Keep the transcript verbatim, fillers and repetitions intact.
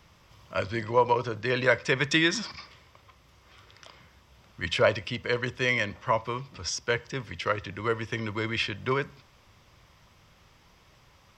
As we go about our daily activities, we try to keep everything in proper perspective. We try to do everything the way we should do it.